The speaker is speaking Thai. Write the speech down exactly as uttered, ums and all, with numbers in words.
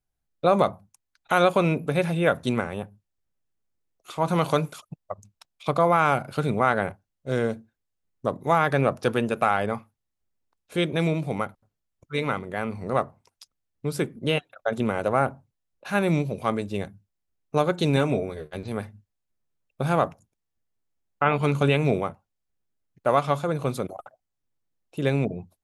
แล้วแบบอ่ะแล้วคนประเทศไทยที่แบบกินหมาเนี่ยเขาทำไมคนแบบเขาก็ว่าเขาถึงว่ากันอะเออแบบว่ากันแบบจะเป็นจะตายเนาะคือในมุมผมอะเลี้ยงหมาเหมือนกันผมก็แบบรู้สึกแย่กับการกินหมาแต่ว่าถ้าในมุมของความเป็นจริงอะเราก็กินเนื้อหมูเหมือนกันใช่ไหมแล้วถ้าแบบบางคนเขาเลี้ยงหมูอะแต่ว่าเขาแค่เป็นคนส่วนน้อยที่เลี้ยงหมู